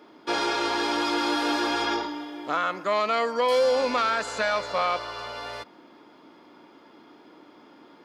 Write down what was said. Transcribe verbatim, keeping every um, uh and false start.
I'm gonna roll myself up